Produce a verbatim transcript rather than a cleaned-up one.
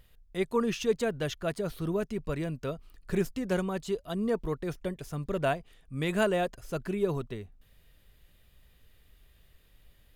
एकोणीसशेच्या दशकाच्या सुरुवातीपर्यंत ख्रिस्ती धर्माचे अन्य प्रोटेस्टंट संप्रदाय मेघालयात सक्रिय होते.